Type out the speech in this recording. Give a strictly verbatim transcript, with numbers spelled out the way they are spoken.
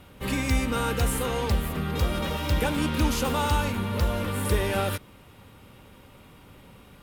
כי עד הסוף גם יפלו שמיים